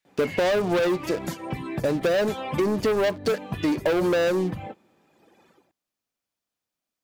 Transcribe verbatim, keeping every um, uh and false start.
The boy waited and then interrupted the old man.